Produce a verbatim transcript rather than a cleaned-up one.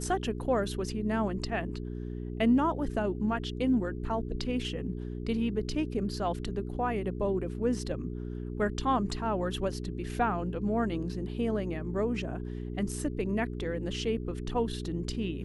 such a course was he now intent, and not without much inward palpitation did he betake himself to the quiet abode of wisdom, where Tom Towers was to be found o' mornings inhaling ambrosia and sipping nectar in the shape of toast and tea.